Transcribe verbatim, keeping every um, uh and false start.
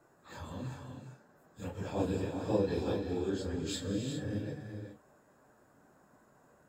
You know, put holiday, holiday light holders on your screen.